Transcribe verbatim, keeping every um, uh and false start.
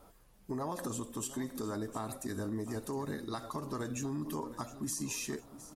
Una volta sottoscritto dalle parti e dal mediatore, l'accordo raggiunto acquisisce